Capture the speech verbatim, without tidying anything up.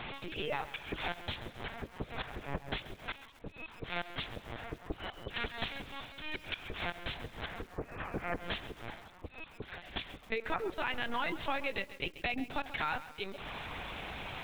Yeah. Willkommen zu einer neuen Folge des Big Bang Podcasts, dem